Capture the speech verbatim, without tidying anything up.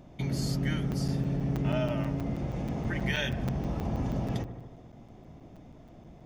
Scoots. Uh, pretty good.